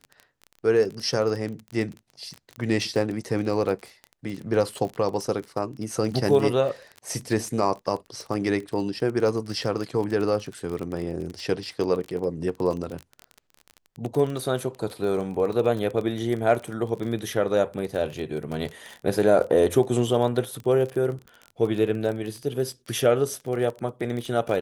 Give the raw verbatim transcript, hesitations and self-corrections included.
Böyle dışarıda hem de güneşten vitamin alarak bir, biraz toprağa basarak falan insanın Bu kendi konuda stresini at, atması falan gerekli olduğunu düşünüyorum. Biraz da dışarıdaki hobileri daha çok seviyorum ben yani. Dışarı çıkılarak yapan, yapılanları. Bu konuda sana çok katılıyorum bu arada. Ben yapabileceğim her türlü hobimi dışarıda yapmayı tercih ediyorum. Hani mesela e, çok uzun zamandır spor yapıyorum. Hobilerimden birisidir ve dışarıda spor yapmak benim için apayrı